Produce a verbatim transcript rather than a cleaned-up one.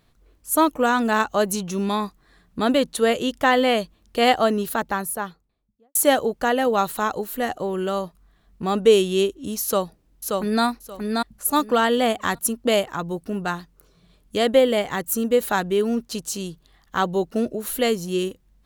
Sankloa nga odi jumo mobetue ikale ke oni fatansa. Se ukale wafa ufle olo mobeye iso so no no sankloa le atikpe abokunba. Yebele atin befa bewun chichi abokun ufle vie